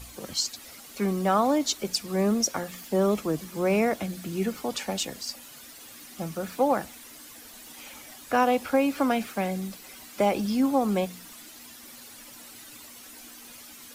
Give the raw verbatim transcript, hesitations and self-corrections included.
First, through knowledge, its rooms are filled with rare and beautiful treasures. Number four, God, I pray for my friend that you will make